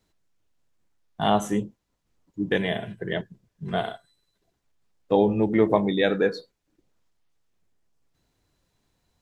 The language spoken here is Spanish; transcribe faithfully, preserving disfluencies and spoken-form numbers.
Ah, sí, sí tenía, tenía una, todo un núcleo familiar de eso.